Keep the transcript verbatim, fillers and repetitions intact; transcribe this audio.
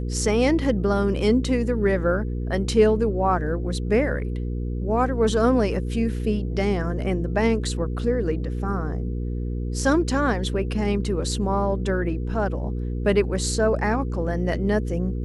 Sand had blown into the river until the water was buried. Water was only a few feet down, and the banks were clearly defined. Sometimes we came to a small, dirty puddle, but it was so alkaline that nothing